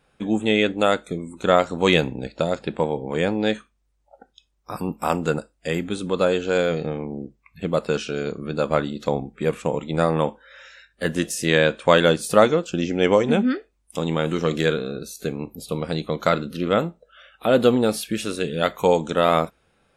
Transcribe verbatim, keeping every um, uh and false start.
głównie jednak w grach wojennych, tak? Typowo wojennych. Undead Abyss bodajże, chyba też wydawali tą pierwszą oryginalną edycję Twilight Struggle, czyli Zimnej Wojny. Mm-hmm. Oni mają dużo gier z tym, z tą mechaniką card driven, ale Dominant Species jako gra